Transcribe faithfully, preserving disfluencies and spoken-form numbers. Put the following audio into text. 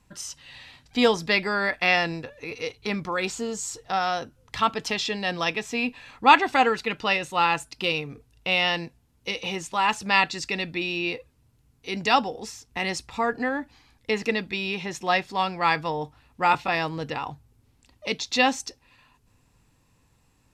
feels bigger and it embraces uh, competition and legacy. Roger Federer is going to play his last game, and it, his last match is going to be in doubles, and his partner is going to be his lifelong rival, Rafael Nadal. It's just